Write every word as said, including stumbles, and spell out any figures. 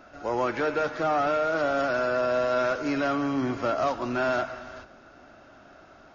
ووجدك عائلا فأغنى